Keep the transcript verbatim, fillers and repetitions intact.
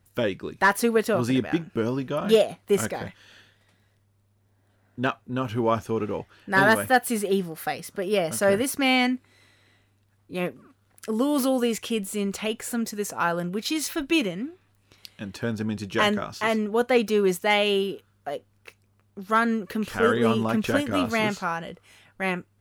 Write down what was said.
Vaguely. That's who we're talking about. Was he a about. big burly guy? Yeah, this okay. guy. No, not who I thought at all. No, anyway. that's that's his evil face. But yeah, okay. so this man, you know, lures all these kids in, takes them to this island, which is forbidden. And turns them into jackasses. And, and what they do is they, like, run completely, like completely ramparted. Ram,